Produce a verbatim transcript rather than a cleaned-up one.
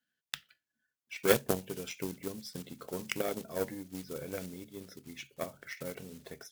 Schwerpunkte des Studiums sind die Grundlagen audiovisueller Medien sowie Sprachgestaltung und Textverarbeitung.